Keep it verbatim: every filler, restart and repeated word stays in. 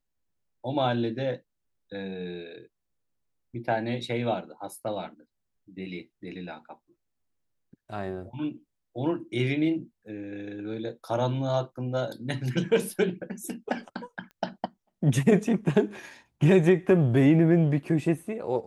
O mahallede e, bir tane şey vardı, hasta vardı. Deli, deli lakaplı. Aynen. Onun onun evinin e, böyle karanlığı hakkında ne neler söylersin? Gerçekten gerçekten beynimin bir köşesi o,